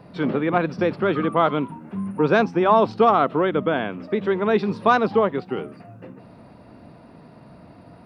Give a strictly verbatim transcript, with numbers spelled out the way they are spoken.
To the United States Treasury Department presents the All-Star Parade of Bands, featuring the nation's finest orchestras.